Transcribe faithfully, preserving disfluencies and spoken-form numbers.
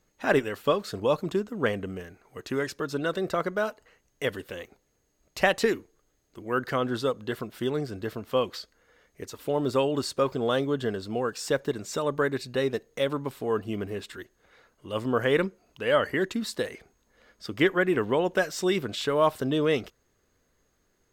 Howdy there, folks, and welcome to The Random Men, where two experts in nothing talk about everything. Tattoo. The word conjures up different feelings in different folks. It's a form as old as spoken language and is more accepted and celebrated today than ever before in human history. Love them or hate them, they are here to stay. So get ready to roll up that sleeve and show off the new ink.